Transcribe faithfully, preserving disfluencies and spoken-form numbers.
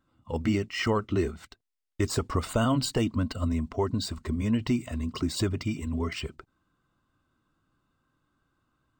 albeit short-lived. It's a profound statement on the importance of community and inclusivity in worship.